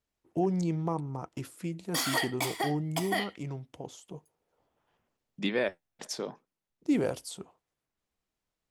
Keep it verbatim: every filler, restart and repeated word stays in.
Ogni mamma e figlia si siedono ognuna in un posto Diverso. diverso.